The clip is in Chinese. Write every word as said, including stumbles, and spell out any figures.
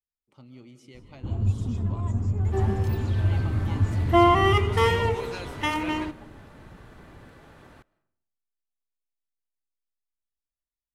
朋友一些快乐的时光。